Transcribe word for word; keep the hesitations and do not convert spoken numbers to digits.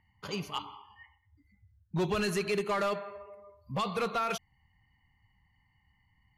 খাইফা গোপনে জিকির করো ভদ্রতার